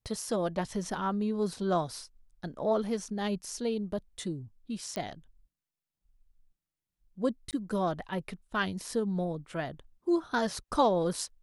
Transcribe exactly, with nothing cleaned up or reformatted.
to saw that his army was lost, and all his knights slain but two, he said, "Would to God I could find Sir Mordred, who has cause